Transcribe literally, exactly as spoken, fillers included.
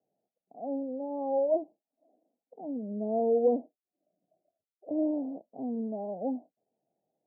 Oh, no. Oh, no. Oh, no.